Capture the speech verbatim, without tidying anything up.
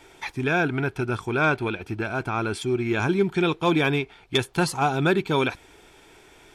احتلال من التدخلات والاعتداءات على سوريا، هل يمكن القول يعني يستسعى أمريكا والاحتلال